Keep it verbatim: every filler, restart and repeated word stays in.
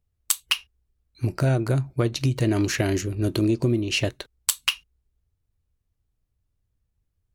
mukaaga wagigaita na mushanju nootunga ikumi n'ishatu.